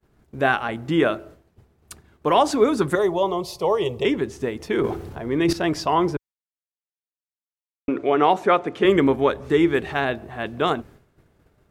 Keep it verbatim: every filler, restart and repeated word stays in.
that idea. But also, it was a very well-known story in David's day, too. I mean, they sang songs when all throughout the kingdom of what David had, had done.